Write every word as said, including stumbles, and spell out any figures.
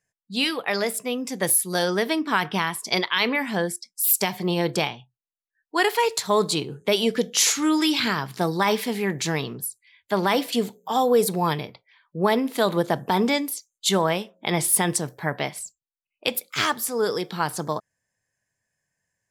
You are listening to the Slow Living Podcast, and I'm your host, Stephanie O'Day. What if I told you that you could truly have the life of your dreams, the life you've always wanted, one filled with abundance, joy, and a sense of purpose? It's absolutely possible.